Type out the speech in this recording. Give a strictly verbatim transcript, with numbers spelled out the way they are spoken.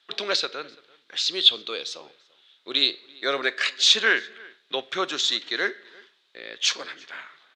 우리 통해서든 열심히 전도해서 우리 여러분의 가치를 높여줄 수 있기를 축원합니다.